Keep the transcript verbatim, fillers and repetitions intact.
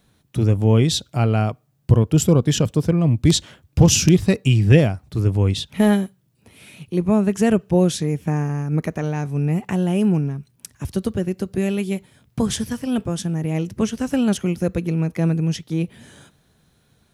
του The Voice, αλλά πρωτού στο ρωτήσω αυτό θέλω να μου πεις πώς σου ήρθε η ιδέα του The Voice. Λοιπόν, δεν ξέρω πόσοι θα με καταλάβουνε, αλλά ήμουνα αυτό το παιδί το οποίο έλεγε πόσο θα ήθελα να πάω σε ένα reality, πόσο θα ήθελα να ασχοληθώ επαγγελματικά με τη μουσική,